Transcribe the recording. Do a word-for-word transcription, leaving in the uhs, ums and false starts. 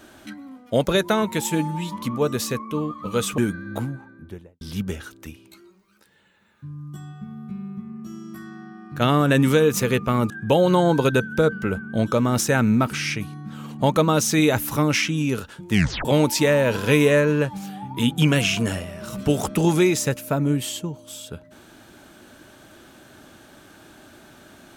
On prétend que celui qui boit de cette eau reçoit le goût de la liberté. Quand la nouvelle s'est répandue, bon nombre de peuples ont commencé à marcher, ont commencé à franchir des frontières réelles et imaginaires pour trouver cette fameuse source.